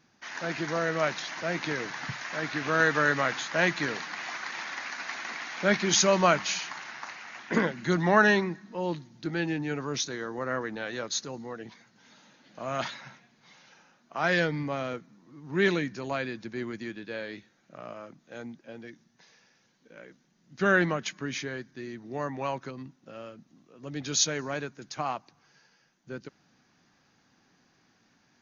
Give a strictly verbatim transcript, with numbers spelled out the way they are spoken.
Thank you very much. Thank you. Thank you very, very much. Thank you. Thank you so much. Good morning, Old Dominion University, or what are we now? Yeah, it's still morning. Uh, I am uh, really delighted to be with you today, uh, and, and uh, very much appreciate the warm welcome. Uh, let me just say right at the top that the